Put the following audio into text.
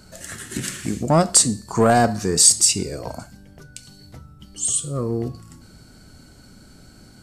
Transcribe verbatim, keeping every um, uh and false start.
you want to grab this teal. So